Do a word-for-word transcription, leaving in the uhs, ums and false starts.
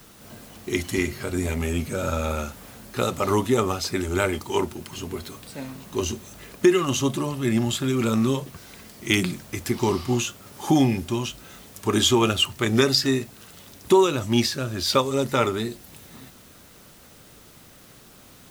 este Jardín de América, cada parroquia va a celebrar el Corpus, por supuesto. Sí. Con su, pero nosotros venimos celebrando el, este Corpus juntos, por eso van a suspenderse todas las misas del sábado a la tarde.